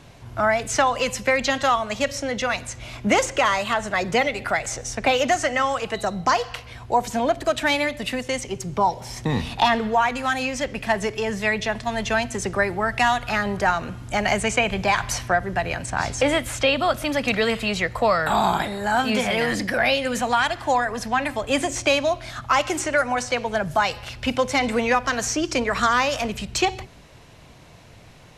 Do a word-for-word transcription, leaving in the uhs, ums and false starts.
All right, so it's very gentle on the hips and the joints. This guy has an identity crisis, okay? It doesn't know if it's a bike or if it's an elliptical trainer. The truth is, it's both. Hmm. And why do you want to use it? Because it is very gentle on the joints. It's a great workout, and um, and as I say, it adapts for everybody on size. Is it stable? It seems like you'd really have to use your core. Oh, I loved it. It was great. It was a lot of core. It was wonderful. Is it stable? I consider it more stable than a bike. People tend, when you're up on a seat and you're high, and if you tip,